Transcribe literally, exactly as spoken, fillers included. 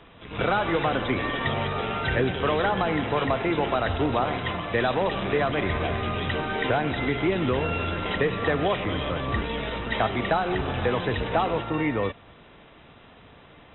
Radio Martí, el programa informativo para Cuba de La Voz de América, transmitiendo desde Washington, capital de los Estados Unidos.